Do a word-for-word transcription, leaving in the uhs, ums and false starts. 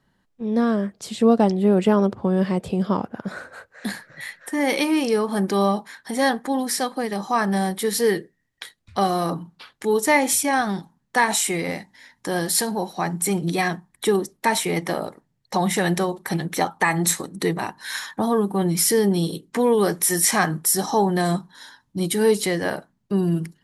那其实我感觉有这样的朋友还挺好的。对，因为有很多，好像步入社会的话呢，就是呃，不再像大学的生活环境一样，就大学的同学们都可能比较单纯，对吧？然后如果你是你步入了职场之后呢，你就会觉得，嗯。